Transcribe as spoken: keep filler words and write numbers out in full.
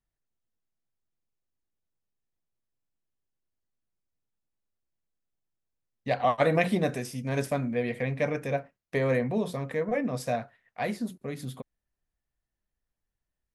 Ya, ahora imagínate, si no eres fan de viajar en carretera, peor en bus, aunque bueno, o sea, hay sus pros y sus